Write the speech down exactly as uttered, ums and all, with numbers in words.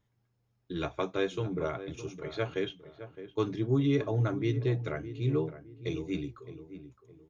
La falta de sombra en sus paisajes contribuye a un ambiente tranquilo e idílico.